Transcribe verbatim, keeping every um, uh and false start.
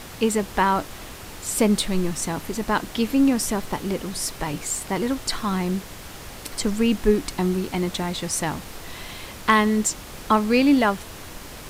is about centering yourself. It's about giving yourself that little space, that little time to reboot and re-energize yourself. And I really love